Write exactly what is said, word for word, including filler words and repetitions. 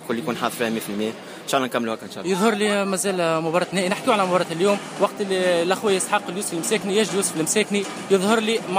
كل يكون حاضر فيها مية بالمية ان شاء الله نكملوا هكا ان شاء الله. يظهر لي مازال مباراه نهائي. نحكيو على مباراه اليوم وقت اللي الاخوي اسحاق اليوسف المساكني يجي يوسف المساكني يظهر لي